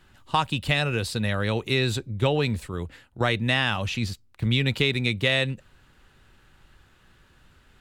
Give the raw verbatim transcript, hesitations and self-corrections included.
Hockey Canada scenario is going through right now. She's communicating again.